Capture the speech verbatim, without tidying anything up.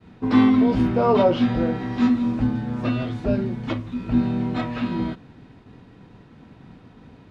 Устала ждать, замерзает.